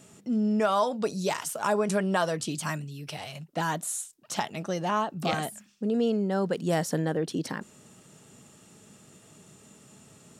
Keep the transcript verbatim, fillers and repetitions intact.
No, but yes. I went to another tea time in the U K. That's technically that, but... Yes. When you mean no, but yes, another tea time.